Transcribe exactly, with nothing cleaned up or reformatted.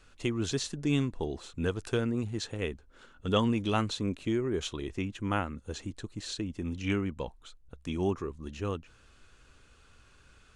He resisted the impulse, never turning his head, and only glancing curiously at each man as he took his seat in the jury box at the order of the judge.